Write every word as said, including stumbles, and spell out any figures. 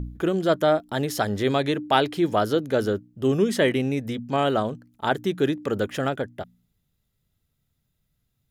कार्यक्रम जाता आनी सांजे मागीर पालखी वाजत गाजत, दोनूय सायडींनी दिपमाळ लावन, आरती करीत प्रदक्षणा काडटा.